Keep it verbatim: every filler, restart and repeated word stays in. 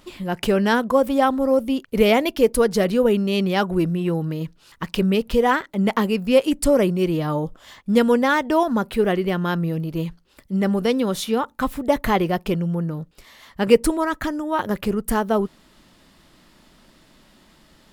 gakĩona ngothi ya mũrũthi ĩrĩa yanĩkĩtwo nja riũa-inĩ nĩ ya guĩmi yũme, akĩmĩkĩra na agĩthiĩ itũũra-inĩ rĩao. Nyamũ na andũ makĩũra rĩrĩa mamĩonire, na mũthenya ũcio kabunda karĩ gakenu mũno, gagĩtumũra kanua gakĩruta thauti